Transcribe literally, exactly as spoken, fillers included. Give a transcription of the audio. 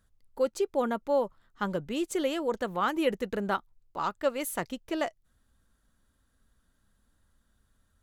கொச்சி போனப்போ அங்க பீச்சுலயே ஒருத்தன் வாந்தி எடுத்துட்டு இருந்தான், பாக்கவே சகிக்கல.